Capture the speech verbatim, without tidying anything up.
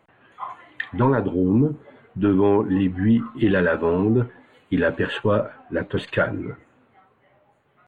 Dans la Drôme, devant les buis et la lavande, il aperçoit la Toscane.